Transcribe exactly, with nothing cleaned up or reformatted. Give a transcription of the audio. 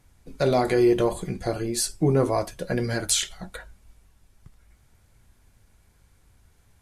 erlag er jedoch in Paris unerwartet einem Herzschlag.